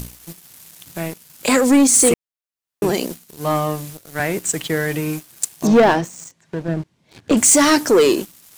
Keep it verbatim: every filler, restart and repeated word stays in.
Right. Every single feeling. Love, right? Security. Yes. Within. Exactly.